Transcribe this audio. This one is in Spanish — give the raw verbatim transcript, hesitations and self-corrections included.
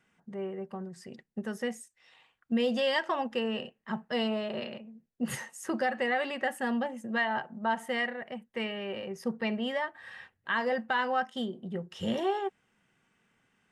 de, de conducir. Entonces, me llega como que a- eh, su cartera de habilitación va, va- va a ser este, suspendida, haga el pago aquí. Y yo, ¿qué?